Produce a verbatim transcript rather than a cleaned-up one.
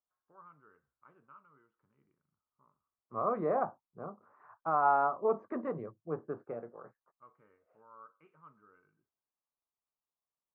four hundred. I did not know he was Canadian. Huh. Oh, yeah. No. Uh, let's continue with this category. Okay, for eight hundred.